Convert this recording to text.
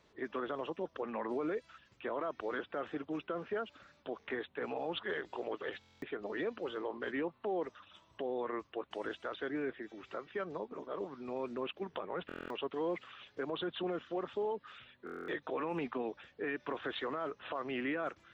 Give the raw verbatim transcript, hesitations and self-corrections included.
Entonces a nosotros pues nos duele que ahora por estas circunstancias pues que estemos, que como estoy diciendo bien, pues en los medios por por pues por esta serie de circunstancias, ¿no? Pero claro, no no es culpa nuestra. Nosotros hemos hecho un esfuerzo eh, económico, eh, profesional, familiar,